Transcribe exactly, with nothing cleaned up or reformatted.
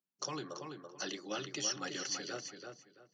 Coleman, al igual que su mayor ciudad,